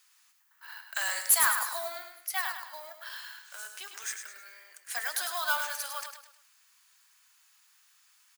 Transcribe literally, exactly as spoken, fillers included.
呃，架空架空，呃，并不是，嗯，反正最后倒是最后。